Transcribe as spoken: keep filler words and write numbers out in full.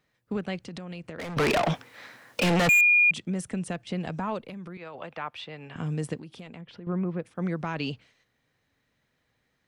who would like to donate their embryo. And that's a misconception about embryo adoption um, is that we can't actually remove it from your body.